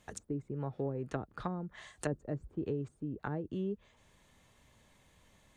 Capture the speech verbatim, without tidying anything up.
at stacie mahoy dot com. That's S T A C I E